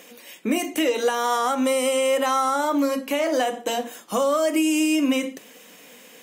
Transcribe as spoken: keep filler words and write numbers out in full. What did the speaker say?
मिथिला में राम खेलत होरी मिथ